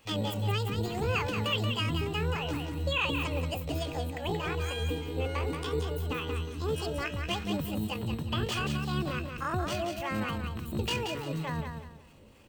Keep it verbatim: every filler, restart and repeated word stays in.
And is priced below thirty thousand dollars. Here are some of this vehicle's great options: remote engine start, anti-lock braking system, backup camera, all-wheel drive, stability control.